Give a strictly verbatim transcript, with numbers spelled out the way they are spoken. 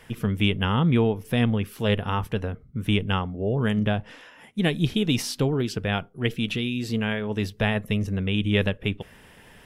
from Vietnam. Your family fled after the Vietnam War, and uh, you know, you hear these stories about refugees, you know, all these bad things in the media that people